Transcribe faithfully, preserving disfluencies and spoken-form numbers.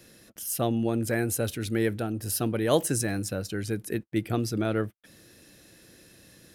someone's ancestors may have done to somebody else's ancestors. It it becomes a matter of